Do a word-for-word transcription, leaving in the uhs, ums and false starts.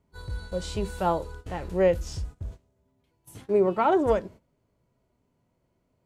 but she felt that Rich, I mean, regardless of what